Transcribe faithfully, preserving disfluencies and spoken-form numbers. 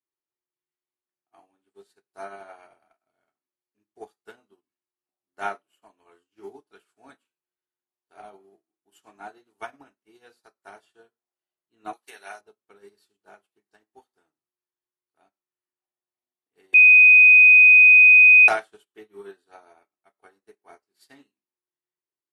onde você está importando dados sonoros de outras fontes, tá? o, o Sonara ele vai manter essa taxa inalterada para esses dados que ele está importando. Tá? É, taxas superiores a, a quarenta e quatro e cem,